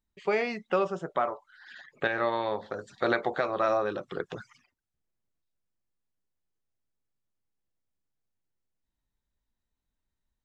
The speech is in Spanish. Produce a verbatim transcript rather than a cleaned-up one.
fue y todo se separó. Pero fue, fue la época dorada de la prepa.